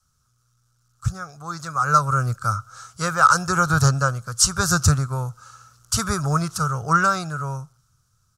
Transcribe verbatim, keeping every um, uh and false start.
그냥 모이지 말라고 그러니까 예배 안 드려도 된다니까 집에서 드리고 티비 모니터로 온라인으로